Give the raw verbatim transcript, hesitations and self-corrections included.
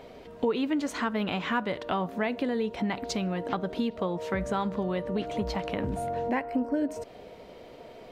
Or even just having a habit of regularly connecting with other people, for example with weekly check-ins. That concludes